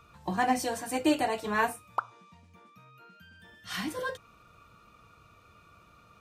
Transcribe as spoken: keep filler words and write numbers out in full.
お話をさせていただきます。ハイドロ